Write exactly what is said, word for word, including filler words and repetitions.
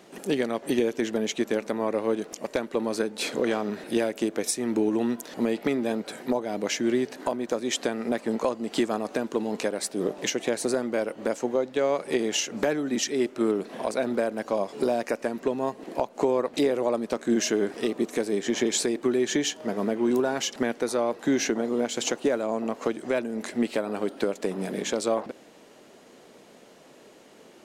Igen, a ígéretésben is kitértem arra, hogy a templom az egy olyan jelkép, egy szimbólum, amelyik mindent magába sűrít, amit az Isten nekünk adni kíván a templomon keresztül. És hogyha ezt az ember befogadja, és belül is épül az embernek a lelke temploma, akkor ér valamit a külső építkezés is, és szépülés is, meg a megújulás, mert ez a külső megújulás ez csak jele annak, hogy velünk mi kellene, hogy történjen. És ez a